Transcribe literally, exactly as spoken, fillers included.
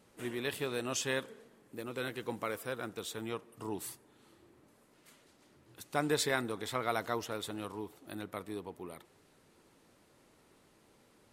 privilegio de no ser, de no tener que comparecer ante el señor Ruz. Están deseando que salga la causa del señor Ruz en el Partido Popular.